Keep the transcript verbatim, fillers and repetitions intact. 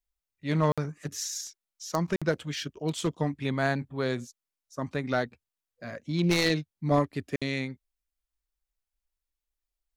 you know, it's something that we should also complement with something like uh, email marketing,